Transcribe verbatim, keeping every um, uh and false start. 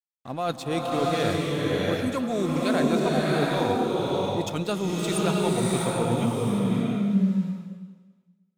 아마 제 기억에 뭐 행정부 문제는 아니라 사법부에서 이 전자소송 시스템 한번 멈췄었거든요.